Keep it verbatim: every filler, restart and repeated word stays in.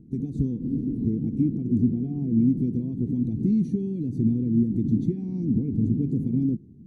En este caso, eh, aquí participará el ministro de Trabajo Juan Castillo, la senadora Lilian Quechichián, bueno, por supuesto Fernando